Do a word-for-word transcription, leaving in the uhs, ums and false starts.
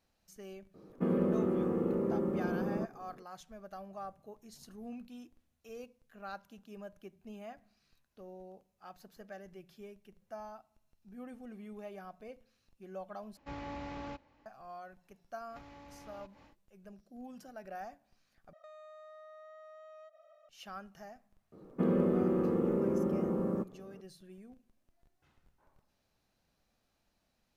से window view कितना प्यारा है। और लास्ट में बताऊंगा आपको इस रूम की एक रात की कीमत कितनी है। तो आप सबसे पहले देखिए कितना ब्यूटीफुल व्यू है यहाँ पे, ये लॉकडाउन और कितना सब एकदम कूल सा लग रहा है, अब शांत है। You guys can enjoy this view.